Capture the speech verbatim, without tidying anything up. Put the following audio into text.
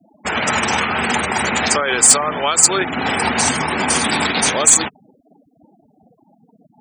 Tell you his son, Wesley. Wesley.